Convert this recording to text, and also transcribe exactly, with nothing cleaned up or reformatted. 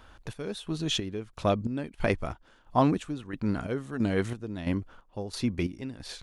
The first was a sheet of club notepaper, on which was written over and over the name Halsey B. Innes.